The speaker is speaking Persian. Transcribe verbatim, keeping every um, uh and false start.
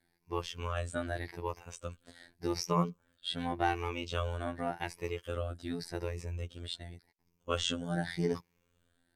با شما عزیزان در ارتباط هستم. دوستان، شما برنامه جوانان را از طریق رادیو صدای زندگی میشنوید و شما را خیلی